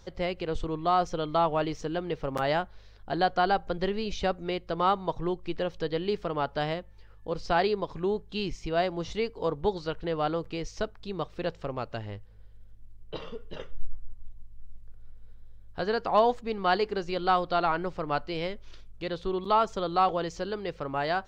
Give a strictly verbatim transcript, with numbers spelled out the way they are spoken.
है कि रसूलुल्लाह सल्लल्लाहु अलैहि वसल्लम ने फरमाया, अल्लाह ताला पंद्रहवीं शब में तमाम मखलूक की तरफ तजल्ली फरमाता है और सारी मखलूक की सिवाय मुशरिक और बुग़्ज़ रखने वालों के सब की मग़फ़िरत फरमाता है। हज़रत औफ़ बिन मालिक रज़ी अल्लाह ताला अन्हु फरमाते हैं कि रसूलुल्लाह सल्लल्लाहु अलैहि वसल्लम ने फरमाया,